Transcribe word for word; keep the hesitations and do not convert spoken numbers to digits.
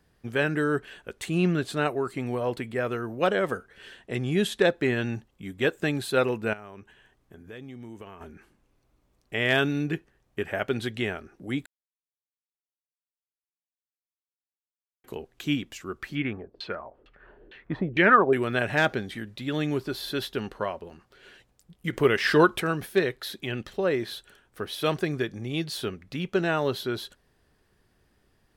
vendor, a team that's not working well together, whatever. And you step in, you get things settled down, and then you move on. And it happens again. We keeps repeating itself. You see, generally when that happens, you're dealing with a system problem. You put a short-term fix in place for something that needs some deep analysis